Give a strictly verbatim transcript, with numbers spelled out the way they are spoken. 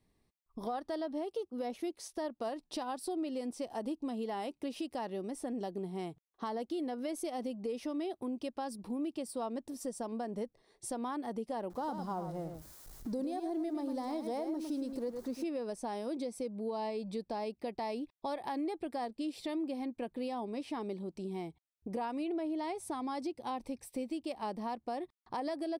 गौरतलब है कि वैश्विक स्तर पर चार सौ मिलियन से अधिक महिलाएं कृषि कार्यों में संलग्न हैं। हालांकि नब्बे से अधिक देशों में उनके पास भूमि के स्वामित्व से संबंधित समान अधिकारों का अभाव है। दुनिया भर में महिलाएं गैर मशीनीकृत कृषि व्यवसायों जैसे बुआई, जुताई, कटाई और अन्य प्रकार की श्रम गहन प्रक्रियाओं में शामिल होती हैं। ग्रामीण महिलाएं सामाजिक आर्थिक स्थिति के आधार पर अलग अलग